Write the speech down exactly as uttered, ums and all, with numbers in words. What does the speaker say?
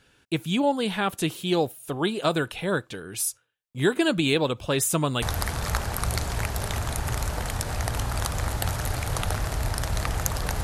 if you only have to heal three other characters, you're going to be able to play someone like...